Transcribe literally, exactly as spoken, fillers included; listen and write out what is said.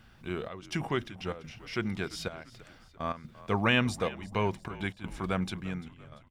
I was too quick to judge. Shouldn't get sacked. Um, the Rams, though, we both predicted for them to be in the